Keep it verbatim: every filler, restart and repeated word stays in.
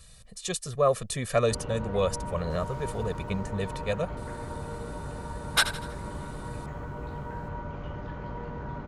It's just as well for two fellows to know the worst of one another before they begin to live together.